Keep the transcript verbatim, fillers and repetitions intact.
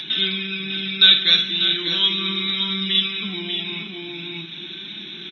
إن كثيرا